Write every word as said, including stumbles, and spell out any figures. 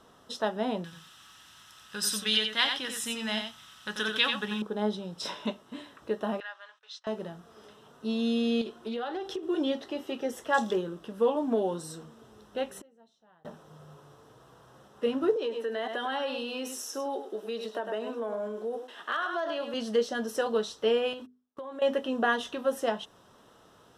Tá vendo? Eu subi até aqui assim, né? Eu troquei o brinco, né, gente? Porque eu tava gravando pro Instagram. E, e olha que bonito que fica esse cabelo, que volumoso. O que é que vocês acharam? Bem bonito, né? Então é isso. O vídeo tá bem longo. Avalie o vídeo deixando o seu gostei. Comenta aqui embaixo o que você achou.